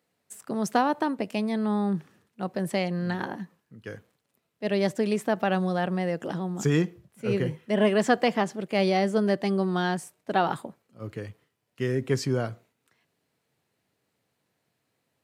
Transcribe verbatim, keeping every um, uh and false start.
Como estaba tan pequeña, no, no pensé en nada. Okay. Pero ya estoy lista para mudarme de Oklahoma. ¿Sí? Sí, okay. de, de regreso a Texas, porque allá es donde tengo más trabajo. Ok. ¿Qué, qué ciudad?